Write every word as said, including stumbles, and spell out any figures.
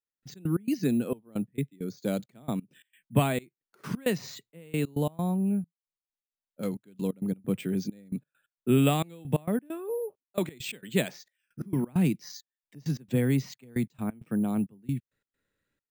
and Reason over on Pathos dot com by Chris A. Long. Oh, good Lord, I'm going to butcher his name. Longobardo? Okay, sure, yes. Who writes, "This is a very scary time for non-believers.